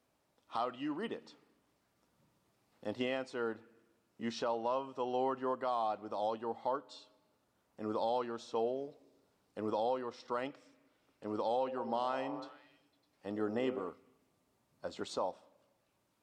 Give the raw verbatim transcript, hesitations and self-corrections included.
How do you read it?" And he answered, "You shall love the Lord your God with all your heart, and with all your soul, and with all your strength, and with all your mind, and your neighbor as yourself."